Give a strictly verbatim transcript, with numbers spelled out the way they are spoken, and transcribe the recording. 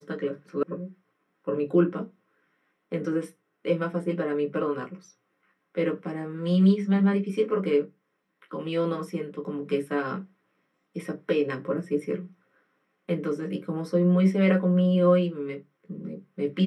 esta clausura por, por mi culpa, entonces es más fácil para mí perdonarlos. Pero para mí misma es más difícil porque conmigo no siento como que esa, esa pena, por así decirlo. Entonces, y como soy muy severa conmigo y me, me, me pido